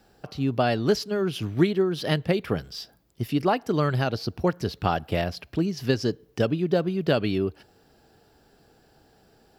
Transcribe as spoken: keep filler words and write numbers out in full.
Brought to you by listeners, readers, and patrons. If you'd like to learn how to support this podcast, please visit w w w